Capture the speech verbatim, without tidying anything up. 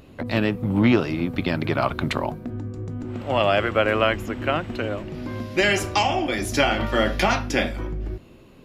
And it really began to get out of control. Well, everybody likes a cocktail. There's always time for a cocktail.